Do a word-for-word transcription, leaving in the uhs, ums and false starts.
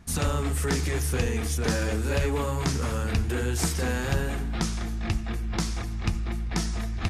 Some freaky things that they won't understand.